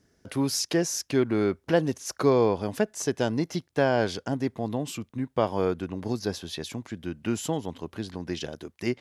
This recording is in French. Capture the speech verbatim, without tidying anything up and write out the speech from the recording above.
Tous, qu'est-ce que le Planet Score? En fait, c'est un étiquetage indépendant soutenu par euh, de nombreuses associations. Plus de deux cents entreprises l'ont déjà adopté.